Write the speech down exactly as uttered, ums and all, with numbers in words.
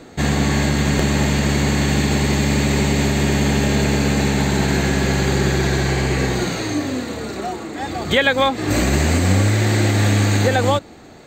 ये लगवाओ, ये लगवाओ।